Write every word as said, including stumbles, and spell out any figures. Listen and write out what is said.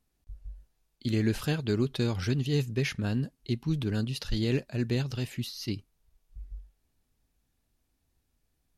Il est le frère de l'auteure Geneviève Bechmann, épouse de l'industriel Albert Dreyfus-Sée.